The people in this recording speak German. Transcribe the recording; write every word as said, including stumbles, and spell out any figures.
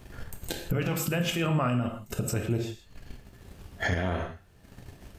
Aber ich glaube, Sledge wäre meiner, tatsächlich. Ja.